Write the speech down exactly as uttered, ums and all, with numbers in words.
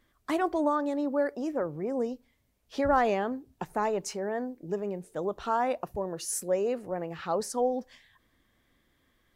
I don't belong anywhere either, really. Here I am, a Thyatiran living in Philippi, a former slave running a household.